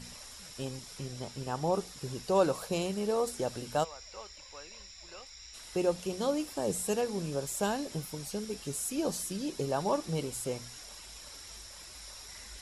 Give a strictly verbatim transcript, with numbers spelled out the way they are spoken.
en, en, en amor desde todos los géneros y aplicado a todo tipo de vínculos, pero que no deja de ser algo universal en función de que sí o sí el amor merece